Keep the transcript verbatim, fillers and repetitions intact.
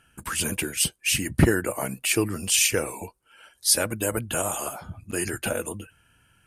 presenters, she appeared on children's show Sabba Dabba Da, later titled